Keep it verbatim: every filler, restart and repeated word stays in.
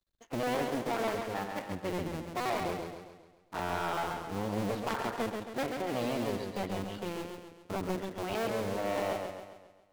crianças elas período férias, ah, um dos passatempos preferidos que a gente produz com eles é